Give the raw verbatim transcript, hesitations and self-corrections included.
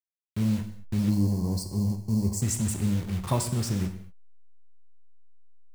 in, in the universe, in, in existence, in, in cosmos, in the